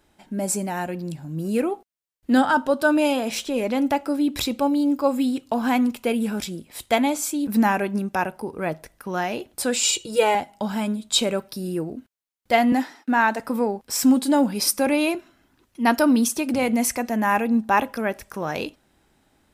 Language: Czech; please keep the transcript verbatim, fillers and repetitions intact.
mezinárodního míru. No a potom je ještě jeden takový připomínkový oheň, který hoří v Tennessee v národním parku Red Clay, což je oheň Cherokeeů. Ten má takovou smutnou historii. Na tom místě, kde je dneska ten národní park Red Clay,